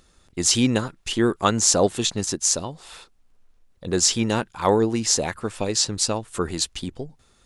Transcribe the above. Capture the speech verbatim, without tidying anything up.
Is he not pure unselfishness itself? And does he not hourly sacrifice himself for his people?